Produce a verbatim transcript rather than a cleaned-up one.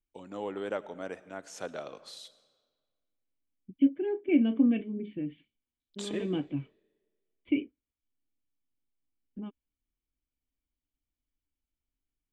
o no volver a comer snacks salados. Yo creo que no comer dulces no me ¿Sí? mata. Sí, no.